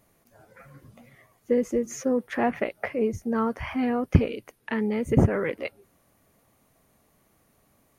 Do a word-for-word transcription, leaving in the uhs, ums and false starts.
This is so traffic is not halted unnecessarily.